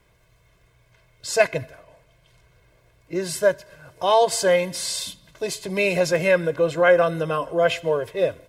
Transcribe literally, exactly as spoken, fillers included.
Second, though, is that All Saints, at least to me, has a hymn that goes right on the Mount Rushmore of hymns.